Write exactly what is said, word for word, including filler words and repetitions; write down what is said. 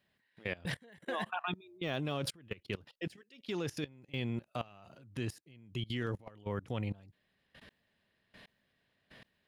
Yeah. No, I mean, yeah, no, it's ridiculous. It's ridiculous in in uh this in the year of our Lord twenty nineteen.